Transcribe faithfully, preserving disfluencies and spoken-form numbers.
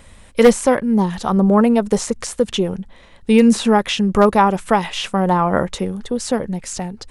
It is certain that, on the morning of the sixth of June, the insurrection broke out afresh for an hour or two, to a certain extent,